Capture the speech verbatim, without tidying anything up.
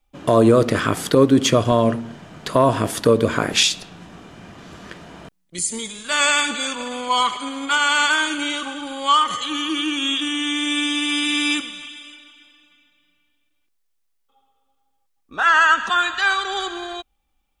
آیات هفتاد و چهار تا هفتاد و هشت. بسم الله الرحمن الرحیم. ما قدر